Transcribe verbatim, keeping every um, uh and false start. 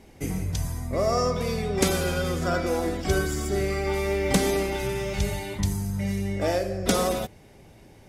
All the words I don't just say and